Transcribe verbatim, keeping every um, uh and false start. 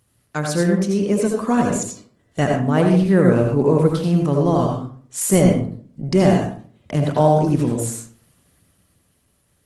Our certainty is of Christ, that mighty hero who overcame the law, sin, death, and all evils.